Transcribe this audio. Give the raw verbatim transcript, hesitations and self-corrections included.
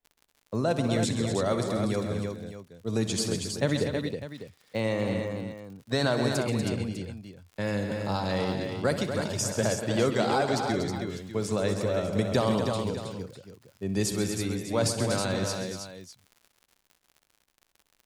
eleven years ago where I was doing yoga, yoga, yoga religiously, religiously every day, every day, every day. And then I went to India, India, and I recognized that the yoga I was doing was like uh, McDonald's yoga, and this was the westernized